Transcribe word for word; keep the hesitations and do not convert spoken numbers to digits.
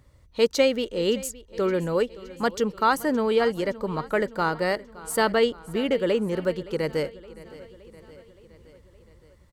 HIV AIDS, தொழுநோய் மற்றும் காசநோயால் இறக்கும் மக்களுக்காக சபை வீடுகளை நிர்வகிக்கிறது.